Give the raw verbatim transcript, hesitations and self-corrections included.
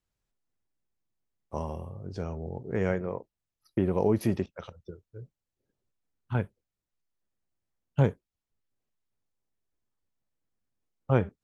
ああ、じゃあもう エーアイ のスピードが追いついてきた感じなんですね。はい。はい。はい。